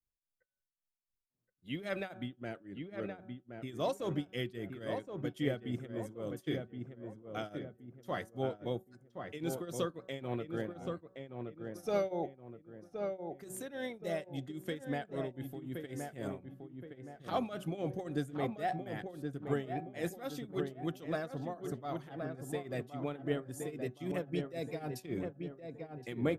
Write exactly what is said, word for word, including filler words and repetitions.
You have not beat Matt Riddle. You have not beat Matt. He's also beat A J Gray, but you have beat him as well too. You have beat him as well twice, both, both twice in the square circle and on the grand circle and on the grand. So, so considering that you do face Matt Riddle before you face him, before you face how much more important does it make that match to bring, especially with with your last remarks about having to say that you want to be able to say that you have beat that guy too, and make